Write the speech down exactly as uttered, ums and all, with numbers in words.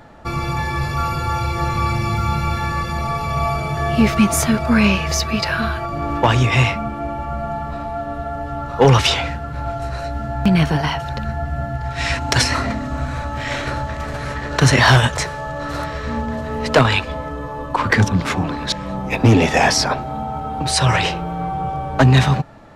You've been so brave, sweetheart. Why are you here? All of you. We never left. Does it... Does it hurt? Dying? Quicker than falling. You're nearly there, son. I'm sorry. I never...